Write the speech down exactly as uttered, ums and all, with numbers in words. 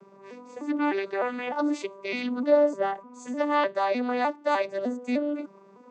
Sizi böyle görmeye alışık değilim gözler. Size her daim ayaktaydım.